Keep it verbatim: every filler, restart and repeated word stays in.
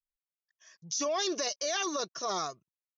Join the Air Look Club.